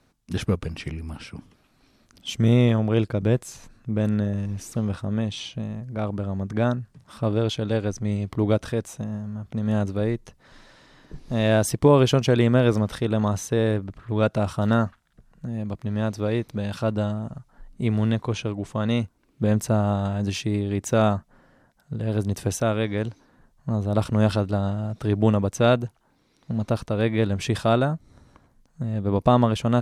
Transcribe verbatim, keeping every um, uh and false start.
יש בבן שלי משהו. שמי עומרי אלקבץ, בן עשרים וחמש, גר ברמת גן, חבר של ארז מפלוגת חץ מהפנימיה הצבאית. הסיפור הראשון שלי עם ארז מתחיל למעשה בפלוגת ההכנה, בפנימיה הצבאית, באחד האימוני כושר גופני, באמצע איזושהי ריצה, לארז נתפסה הרגל, אז הלכנו יחד לטריבונה בצד, הוא מתח את הרגל, המשיך הלאה, ובפעם הראשונה